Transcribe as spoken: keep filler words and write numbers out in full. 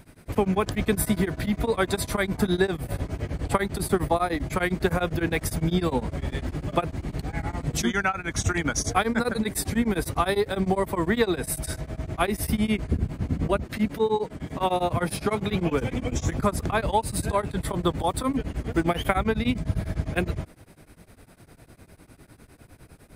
from what we can see here, people are just trying to live, trying to survive, trying to have their next meal. But so you're not an extremist. I'm not an extremist. I am more of a realist. I see what people uh, are struggling with, because I also started from the bottom with my family, and